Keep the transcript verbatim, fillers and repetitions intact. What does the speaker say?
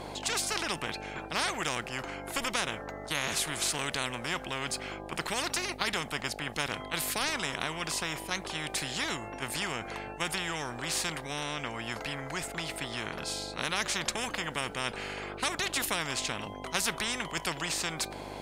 Just a little bit, and I would argue for the better. Yes, we've slowed down on the uploads, but the quality, I don't think it's been better. And finally, I want to say thank you to you, the viewer, whether you're a recent one or you've been with me for years. And actually talking about that, how did you find this channel? Has it been with the recent